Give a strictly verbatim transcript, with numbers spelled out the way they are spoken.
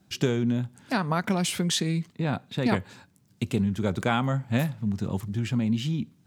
steunen. Ja, makelaarsfunctie. Ja, zeker. Ja. Ik ken u natuurlijk uit de Kamer. Hè? We moeten over duurzame energie